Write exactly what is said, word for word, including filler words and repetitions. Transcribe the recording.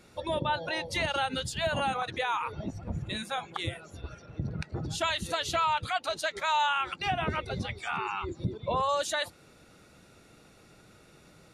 Mobile pricierano c'erano di Nzamgi. Shaista shot, Ratachaka, Dera Ratachaka. Oh, Shaista.